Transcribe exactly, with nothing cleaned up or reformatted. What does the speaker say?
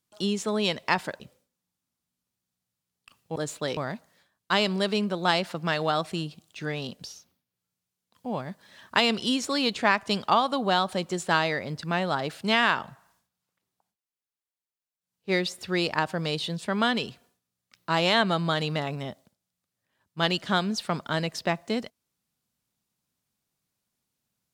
easily and effortlessly. Or, I am living the life of my wealthy dreams. Or, I am easily attracting all the wealth I desire into my life now. Here's three affirmations for money. I am a money magnet. Money comes from unexpected